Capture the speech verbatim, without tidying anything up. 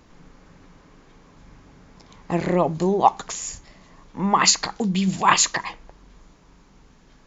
roblox машка убивашка